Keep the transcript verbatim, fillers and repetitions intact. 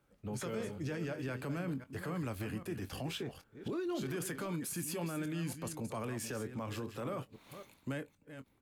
Donc, vous savez, il euh, y, y, y a quand même, il y a quand même la vérité des tranchées. Oui, non. Je veux dire, c'est comme si, si on analyse, parce qu'on parlait ici avec Marjo tout à l'heure, mais